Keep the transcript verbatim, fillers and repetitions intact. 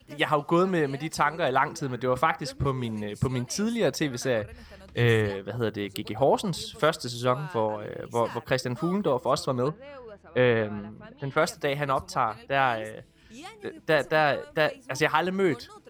Jeg har jo gået med, med de tanker i lang tid, men det var faktisk på min, på min tidligere tv-serie, øh, hvad hedder det, G G Horsens første sæson, hvor, øh, hvor, hvor Christian Fuglendorf også var med. Øh, den første dag, han optager, der, øh, der, der, der, altså jeg har aldrig mødt